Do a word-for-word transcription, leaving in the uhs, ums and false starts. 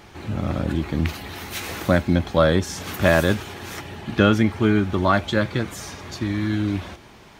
Uh, you can clamp them in place, padded. It does include the life jackets to